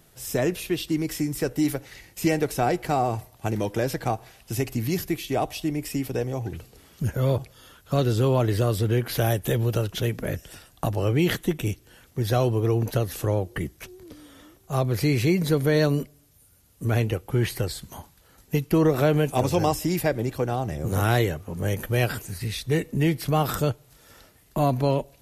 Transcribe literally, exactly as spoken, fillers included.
Selbstbestimmungsinitiative. Sie haben ja gesagt, habe ich mal gelesen, das sei die wichtigste Abstimmung von diesem Jahrhundert. Ja, gerade so habe ich es also nicht gesagt, der, der das geschrieben hat. Aber eine wichtige, weil es auch eine Grundsatzfrage gibt. Aber sie ist insofern, wir haben ja gewusst, dass wir nicht durchkommen. Aber so massiv hat man nicht annehmen können, oder? Nein, aber wir haben gemerkt, es ist nicht, nichts zu machen. Aber